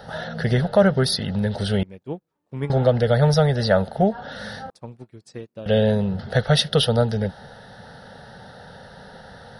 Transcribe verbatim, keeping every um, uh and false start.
그게 효과를 볼 수 있는 구조임에도 국민 공감대가 형성이 되지 않고 정부 교체에 따른 백팔십 도 전환되는